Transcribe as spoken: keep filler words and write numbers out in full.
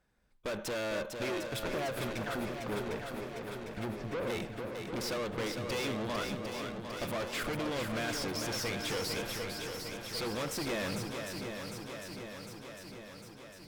But uh, we expect to have him today. We celebrate day one of our Triduum of Masses to Saint Joseph. So once again,